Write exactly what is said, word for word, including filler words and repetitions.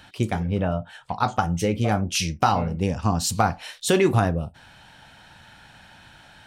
去讲迄、那个哦啊办这去讲举报了对哈失败，所以你有看无？